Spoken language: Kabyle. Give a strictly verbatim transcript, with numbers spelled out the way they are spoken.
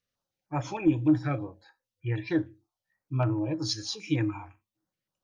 Ɣef win yewwin taḍuṭ, yerkeb, ma d wayeḍ sdat-s i t-yenɣa.